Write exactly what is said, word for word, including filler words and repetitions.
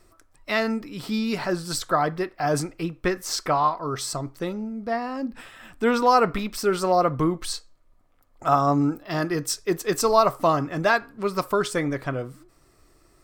And he has described it as an eight-bit ska or something bad. There's a lot of beeps, there's a lot of boops. Um, and it's it's it's a lot of fun. And that was the first thing that kind of